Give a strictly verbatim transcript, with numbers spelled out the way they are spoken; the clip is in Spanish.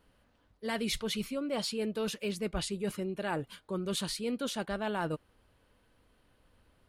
La disposición de asientos es de pasillo central, con dos asientos a cada lado.